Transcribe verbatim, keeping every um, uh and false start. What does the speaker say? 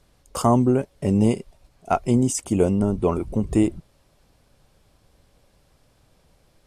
Trimble est né à Enniskillen dans le comté.